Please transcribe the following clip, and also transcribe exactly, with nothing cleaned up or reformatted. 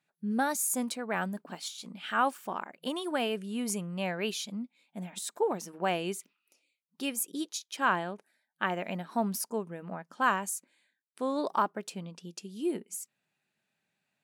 must center around the question how far any way of using narration, and there are scores of ways, gives each child, either in a homeschool room or class, full opportunity to use.